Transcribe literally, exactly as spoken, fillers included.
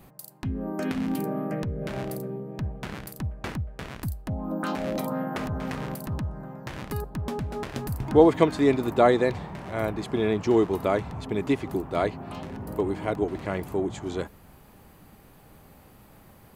Well, we've come to the end of the day then, and it's been an enjoyable day. It's been a difficult day, but we've had what we came for, which was a